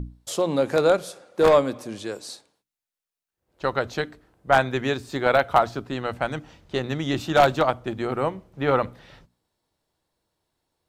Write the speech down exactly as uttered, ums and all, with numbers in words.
Sonuna kadar devam ettireceğiz. Çok açık. Ben de bir sigara karşıtıyım efendim. Kendimi yeşil ağacı addediyorum diyorum.